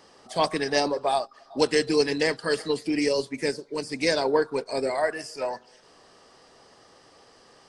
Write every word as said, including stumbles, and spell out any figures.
talking to them about what they're doing in their personal studios, because once again, I work with other artists. So